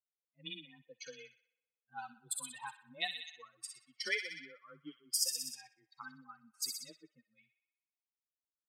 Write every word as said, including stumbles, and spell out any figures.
any Mantha trade um, was going to have to manage was, if you trade him, you're arguably setting back your timeline significantly.